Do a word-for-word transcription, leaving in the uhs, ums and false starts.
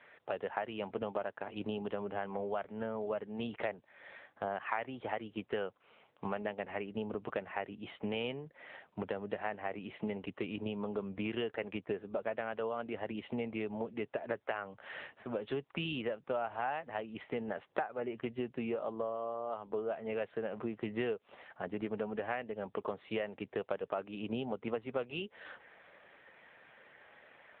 pada hari yang penuh barakah ini. Mudah-mudahan mewarna-warnikan uh, hari-hari kita. Memandangkan hari ini merupakan hari Isnin. Mudah-mudahan hari Isnin kita ini menggembirakan kita. Sebab kadang ada orang di hari Isnin dia mood dia tak datang. Sebab cuti Sabtu Ahad, hari Isnin nak start balik kerja tu, ya Allah, beratnya rasa nak pergi kerja. Ha, jadi mudah-mudahan dengan perkongsian kita pada pagi ini, motivasi pagi,